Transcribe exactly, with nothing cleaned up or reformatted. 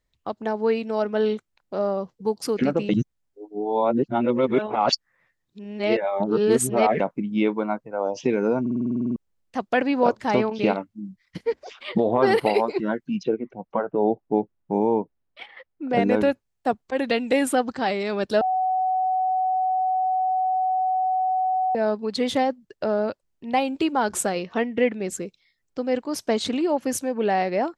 अपना वही normal books होती ना तो थी। भाई वो वाले शानदार बड़े बड़े आज ने, के यार मतलब लिसने आज या फिर ये बना के रहा ऐसे रहता था। थप्पड़ भी बहुत तब खाए तो होंगे। क्या बहुत बहुत यार टीचर के थप्पड़ तो हो हो मैंने अलग। तो थप्पड़ डंडे सब खाए हैं मतलब। अ, मुझे शायद नाइन्टी मार्क्स आए हंड्रेड में से, तो मेरे को स्पेशली ऑफिस में बुलाया गया।